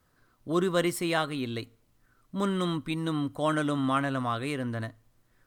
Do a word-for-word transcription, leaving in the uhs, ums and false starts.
ஒரு வரிசையாக இல்லை. முன்னும் பின்னும் கோணலும் மாணலுமாக இருந்தன.